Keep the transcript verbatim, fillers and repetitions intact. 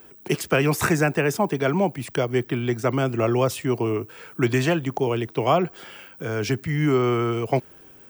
Expérience très intéressante également, puisqu'avec l'examen de la loi sur euh, le dégel du corps électoral, euh, j'ai pu euh, rencontrer